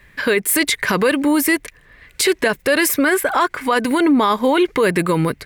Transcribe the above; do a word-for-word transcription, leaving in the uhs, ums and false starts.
حٲدثٕچ خبر بوزتھ چھ دفترس منٛز اکھ ودوُن ماحول پٲدٕ گوٚمت۔